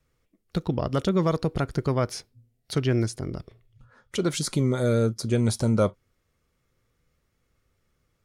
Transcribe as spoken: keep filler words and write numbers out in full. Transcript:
To Kuba, dlaczego warto praktykować codzienny stand-up? Przede wszystkim e, codzienny stand-up